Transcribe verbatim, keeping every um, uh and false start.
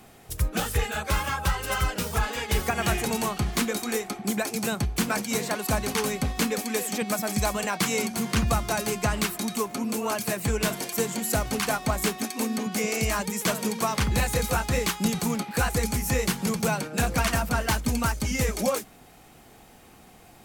Lancez dans carnaval là, nous parlons de carnaval c'est moment, nous défouler, ni black ni blanc, tout maquillé, chalouska décoré, nous défouler sous chute masse du gabon à pied, nous coupe pas les gars ni couteau pour nous à faire violence, c'est juste ça pour nous passer tout le monde nous gagne à distance nous pas laisser frapper, ni pour nous craser briser, nous bras dans carnaval là tout maquillé, ouais.